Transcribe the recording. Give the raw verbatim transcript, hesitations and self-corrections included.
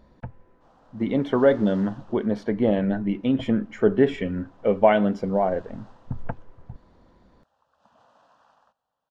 The interregnum witnessed again the ancient tradition of violence and rioting.